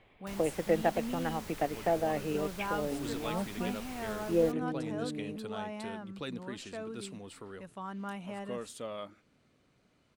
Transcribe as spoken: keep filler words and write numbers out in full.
pues setenta personas hospitalizadas y ocho en UCI. Y el playing this game tonight. Uh, you played in the preseason, but this one was for real. Of course. Uh,